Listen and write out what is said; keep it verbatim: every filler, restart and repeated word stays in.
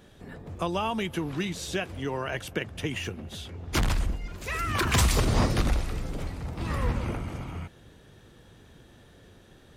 Allow me to reset your expectations.